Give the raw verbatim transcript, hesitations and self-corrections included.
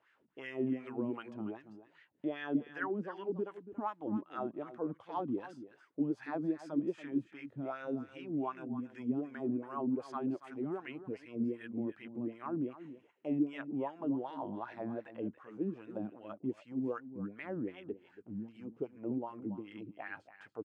in the Roman times. And there was a little bit of a problem. Uh, Emperor Claudius was having some issues because he wanted the young men in Rome to sign up for the army because he needed more people in the army. And yet Roman law had a provision that uh, if you were married, you could no longer be asked to